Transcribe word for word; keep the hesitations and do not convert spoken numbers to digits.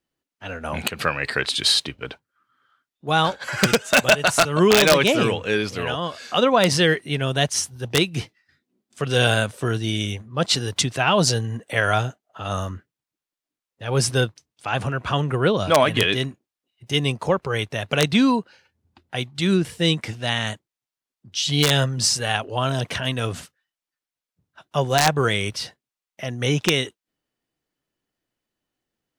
I don't know. And confirm my crit's just stupid. Well, it's, but it's the rule I know of the it's game. The rule. It is the rule. Know? Otherwise, there, you know, that's the big for the for the much of the two thousand era. Um, that was the five hundred pound gorilla. No, I get it. It didn't, it didn't incorporate that, but I do, I do think that G Ms that want to kind of elaborate and make it